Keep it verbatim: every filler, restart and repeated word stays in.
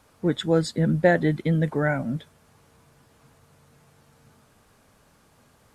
which was embedded in the ground.